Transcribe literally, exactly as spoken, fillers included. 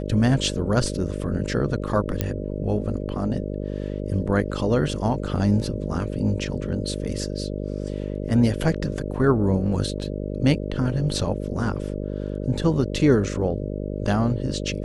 To match the rest of the furniture, the carpet had woven upon it in bright colors all kinds of laughing children's faces. And the effect of the queer room was to make Todd himself laugh until the tears rolled down his cheeks.